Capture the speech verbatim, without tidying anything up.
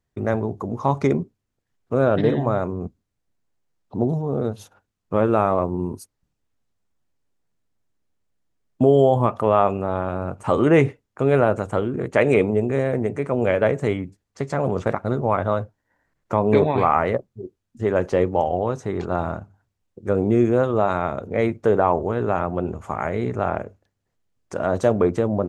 Việt Nam cũng cũng khó kiếm. Nói là nếu Ừ. mà muốn ờ, gọi là mua hoặc là là thử đi, có nghĩa là thử trải nghiệm những cái những cái công nghệ đấy thì chắc chắn là mình phải đặt ở nước ngoài thôi. Còn Đúng ngược rồi. lại á, thì là chạy bộ á, thì là gần như á là ngay từ đầu ấy là mình phải là ờ, trang bị cho mình